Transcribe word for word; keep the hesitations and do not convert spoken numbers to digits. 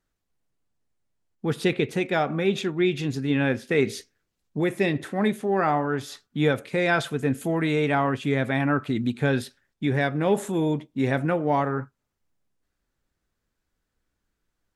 which they could take out major regions of the United States. Within twenty-four hours, you have chaos. Within forty-eight hours, you have anarchy because you have no food, you have no water.